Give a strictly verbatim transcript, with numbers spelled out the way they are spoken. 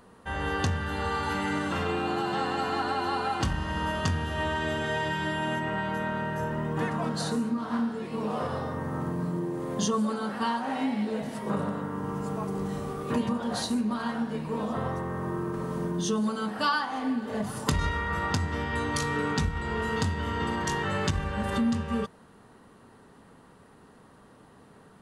Ζω μοναχά λευκό, τίποτα σημαντικό. Ζω μοναχά λευκό.